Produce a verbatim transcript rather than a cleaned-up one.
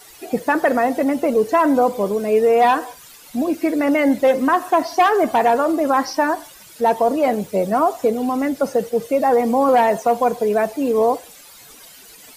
que están permanentemente luchando por una idea muy firmemente, más allá de para dónde vaya la corriente, ¿no? Si en un momento se pusiera de moda el software privativo,